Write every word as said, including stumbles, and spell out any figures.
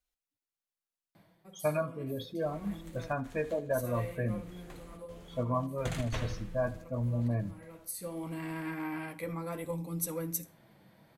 Són ampliacions que s'han fet al llarg del temps, segons les necessitats del moment. Che magari con conseguenze